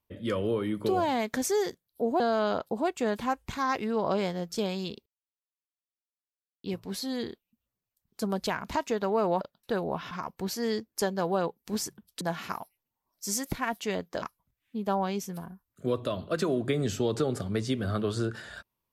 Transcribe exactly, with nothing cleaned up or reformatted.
有我有遇过。对，可是我会呃我会觉得他他于我而言的建议也不是怎么讲，他觉得为我对我好，不是真的为不是真的好，只是他觉得，你懂我意思吗？我懂，而且我跟你说，这种长辈基本上都是